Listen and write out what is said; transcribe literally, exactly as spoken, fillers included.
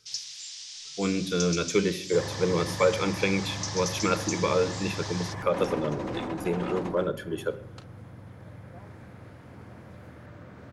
Und äh, natürlich, wenn man es falsch anfängt, du hast Schmerzen überall, nicht halt der Muskelkater, sondern die Sehnen irgendwann natürlich halt